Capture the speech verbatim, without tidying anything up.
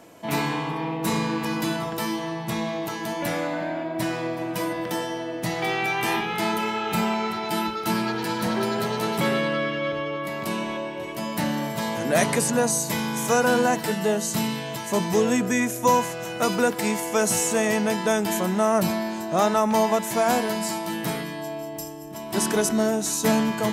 En ek is lus vir 'n lekker dis, vir boelie beef of 'n blikkie vis. En ek dink vanaand aan almal wat ver is. Dis Kersfees in